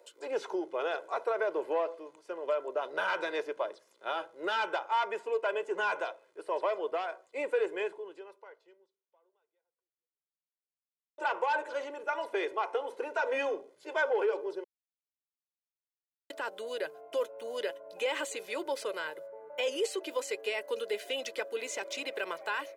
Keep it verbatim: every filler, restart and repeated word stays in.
Me desculpa, né? Através do voto, você não vai mudar nada nesse país. Tá? Nada, absolutamente nada. Isso só vai mudar, infelizmente, quando um dia nós partimos para uma guerra. O trabalho que o regime militar não fez, matamos trinta mil. Se vai morrer alguns... Ditadura, tortura, guerra civil, Bolsonaro? É isso que você quer quando defende que a polícia atire para matar?